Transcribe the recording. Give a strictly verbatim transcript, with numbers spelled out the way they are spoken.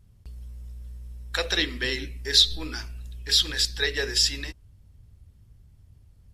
Catherine Bale es una es una estrella de cine